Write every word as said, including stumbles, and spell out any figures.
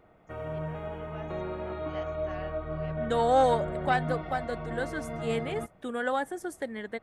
No, cuando, cuando tú lo sostienes, tú no lo vas a sostener de